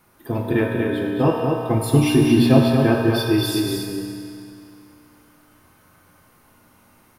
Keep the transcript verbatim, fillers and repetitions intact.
Конкретный результат к концу шестьдесят пятой сессии.